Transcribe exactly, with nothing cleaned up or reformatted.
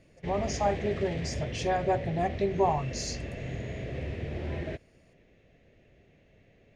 Monocyclic rings that share their connecting bonds.